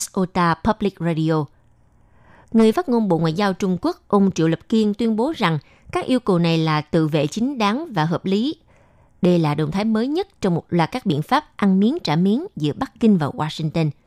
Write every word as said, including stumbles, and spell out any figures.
Minnesota Public Radio. Người phát ngôn Bộ Ngoại giao Trung Quốc, ông Triệu Lập Kiên tuyên bố rằng các yêu cầu này là tự vệ chính đáng và hợp lý. Đây là động thái mới nhất trong một loạt các biện pháp ăn miếng trả miếng giữa Bắc Kinh và Washington